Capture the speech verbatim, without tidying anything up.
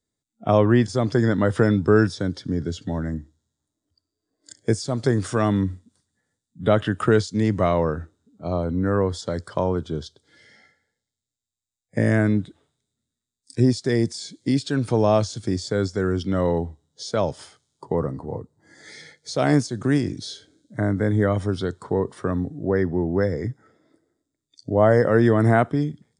I'll read something that my friend Bird sent to me this morning. It's something from Doctor Chris Niebauer, a neuropsychologist. And he states, Eastern philosophy says there is no self, quote unquote. Science agrees. And then he offers a quote from Wei Wu Wei. Why are you unhappy?